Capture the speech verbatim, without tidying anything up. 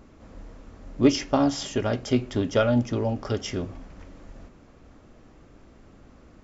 Which Bus should I Take to Jalan Jurong Kechil